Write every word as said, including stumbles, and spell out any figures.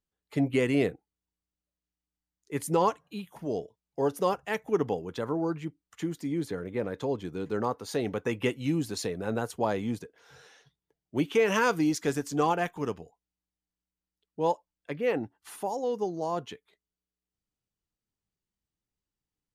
can get in. It's not equal, or it's not equitable, whichever word you choose to use there. And again, I told you they're, they're not the same, but they get used the same. And that's why I used it. We can't have these because it's not equitable. Well, again, follow the logic.